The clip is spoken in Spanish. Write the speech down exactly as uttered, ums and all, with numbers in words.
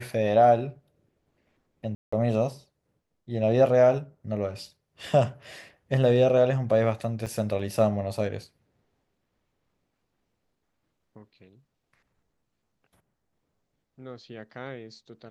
federal, entre comillas, y en la vida real no lo es. En la vida real es un país bastante centralizado en Buenos Aires. Ok. No, sí, acá es total.